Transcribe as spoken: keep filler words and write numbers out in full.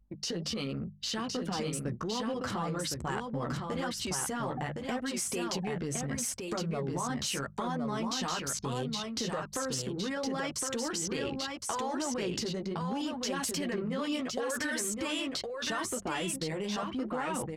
Cha-ching. Shopify is the global commerce platform that helps you sell at every stage of your business, from the launch your online shop stage to the first real-life store stage, all the way to the did we just hit a million orders stage. Shopify is there to help you grow.